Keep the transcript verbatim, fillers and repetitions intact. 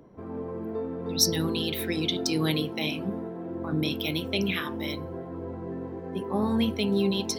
There's no need for you to do anything or make anything happen. The only thing you need to